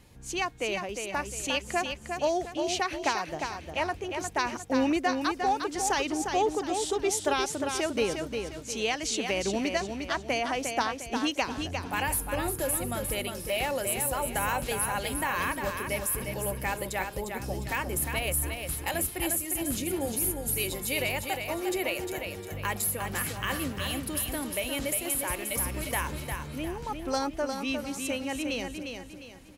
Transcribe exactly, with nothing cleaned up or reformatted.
Se a terra, Se a terra está, está seca, seca ou encharcada, encharcada, ela tem que ela estar, tem que estar úmida, úmida a ponto de sair de um sair pouco do substrato no seu dedo. dedo. Se ela estiver úmida, úmida, a terra, a terra está irrigada. irrigada. Para as plantas se manterem belas e saudáveis, além da água que deve ser colocada de acordo com cada espécie, elas precisam de luz, seja direta ou indireta. Adicionar alimentos também é necessário nesse cuidado. Nenhuma planta vive sem alimento.